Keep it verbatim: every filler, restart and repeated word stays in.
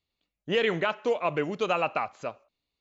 Ieri un gatto ha bevuto dalla tazza.